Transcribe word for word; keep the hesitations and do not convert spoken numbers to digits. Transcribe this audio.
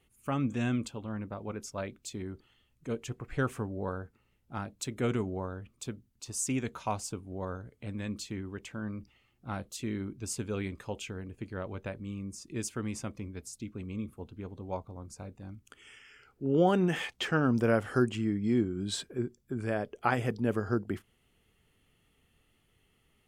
from them to learn about what it's like to go to prepare for war, uh, to go to war, to to see the costs of war, and then to return uh, to the civilian culture and to figure out what that means is for me something that's deeply meaningful to be able to walk alongside them. One term that I've heard you use that I had never heard before